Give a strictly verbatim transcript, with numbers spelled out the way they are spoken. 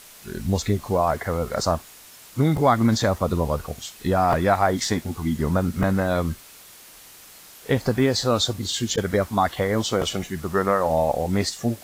øh, måske kunne, kan, altså, nogen kunne argumentere for, at det var rødt kors. Jeg, jeg har ikke set den på video, men, men øh, efter det, så, så synes jeg, det bliver for meget kaos, så jeg synes, vi begynder at, at miste fokus